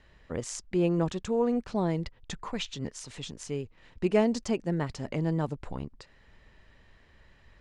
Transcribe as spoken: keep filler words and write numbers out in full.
being not at all inclined to question its sufficiency, began to take the matter in another point.